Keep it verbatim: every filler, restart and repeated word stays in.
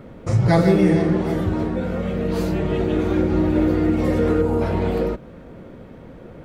काफी नहीं है।